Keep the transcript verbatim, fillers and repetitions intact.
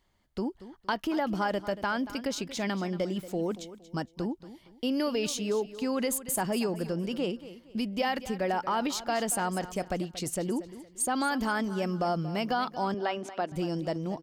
ಅಖಿಲ ಭಾರತ ತಾಂತ್ರಿಕ ಶಿಕ್ಷಣ ಮಂಡಳಿ ಫೋರ್ಜ್ ಮತ್ತು ಇನ್ನೋವೇಶಿಯೋ ಕ್ಯೂರಿಸ್ ಸಹಯೋಗದೊಂದಿಗೆ ವಿದ್ಯಾರ್ಥಿಗಳ ಆವಿಷ್ಕಾರ ಸಾಮರ್ಥ್ಯ ಪರೀಕ್ಷಿಸಲು ಸಮಾಧಾನ್ ಎಂಬ ಮೆಗಾ ಆನ್ಲೈನ್ ಸ್ಪರ್ಧೆಯೊಂದನ್ನು